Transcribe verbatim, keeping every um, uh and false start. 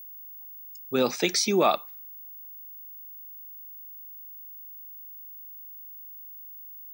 We'll fix you up.